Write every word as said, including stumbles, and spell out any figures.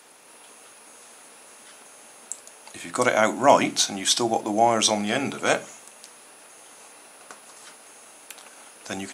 If you've got it out right and you've still got the wires on the end of it, then you can